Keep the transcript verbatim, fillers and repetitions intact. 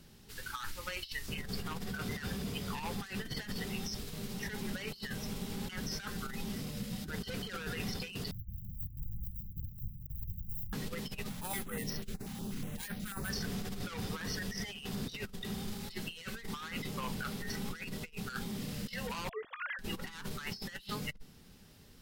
the consolation and help of heaven in all my necessities, tribulations, and sufferings, particularly state with you always. I promise, so blessed Saint Jude, to be ever mindful of this great favor. Do all you ask my special